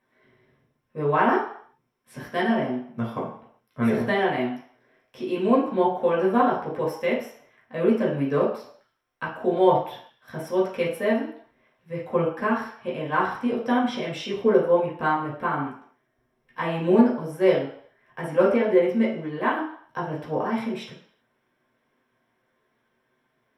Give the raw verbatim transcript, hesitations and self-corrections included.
ווואלה, סחטן עליהם. נכון. סחטן עליהם. כי אימון כמו כל דבר, אפרופו סטפס, היו לי תלמידות עקומות, חסרות קצב, וכל כך הערכתי אותם שהמשיכו לבוא מפעם לפעם. האימון עוזר. אז היא לא תהיה רדלנית מעולה, אבל את רואה איך היא משתפרת.